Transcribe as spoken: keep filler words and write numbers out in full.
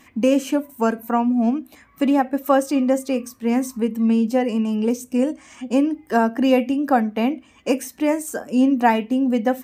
Day shift work from home. फिर यहाँ पे first industry experience with measure in English skill in creating content, experience in writing with the